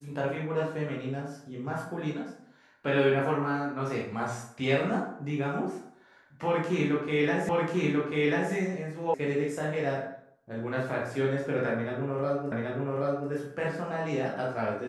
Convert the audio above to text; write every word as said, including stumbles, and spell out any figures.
Presentar figuras femeninas y masculinas, pero de una forma, no sé, más tierna, digamos, porque lo que él hace, porque lo que él hace en su obra es querer exagerar algunas facciones, pero también algunos rasgos, también algunos rasgos de su personalidad a través de